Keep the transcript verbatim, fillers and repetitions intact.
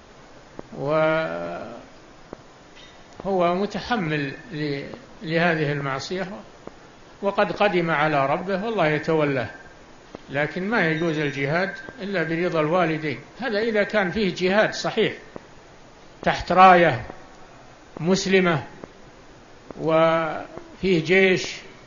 وهو متحمل لهذه المعصية وقد قدم على ربه والله يتولاه، لكن ما يجوز الجهاد إلا برضا الوالدين. هذا إذا كان فيه جهاد صحيح تحت راية مسلمة وفيه جيش